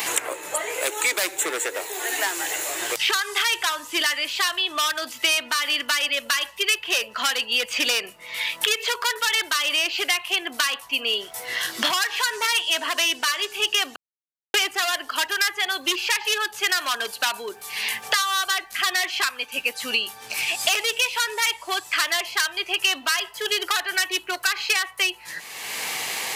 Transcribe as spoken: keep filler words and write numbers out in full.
কি বাইক ছিল সেটা? সন্ধ্যায় কাউন্সিলরের স্বামী মনোজ দে বাড়ির বাইরে বাইকটি রেখে ঘরে গিয়েছিলেন। কিছুক্ষণ পরে বাইরে এসে দেখেন বাইকটি নেই। ভর সন্ধ্যায় এভাবেই বাড়ি থেকে যাওয়ার ঘটনা যেন বিশ্বাসই হচ্ছে না মনোজ বাবুর, তাও আবার থানার সামনে থেকে চুরি। এদিকে সন্ধ্যায় খোদ থানার সামনে থেকে বাইক চুরির ঘটনাটি প্রকাশ্যে আসতেই